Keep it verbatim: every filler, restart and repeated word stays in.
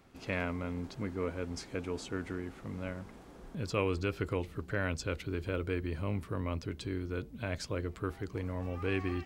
cam, and we go ahead and schedule surgery from there. It's always difficult for parents after they've had a baby home for a month or two that acts like a perfectly normal baby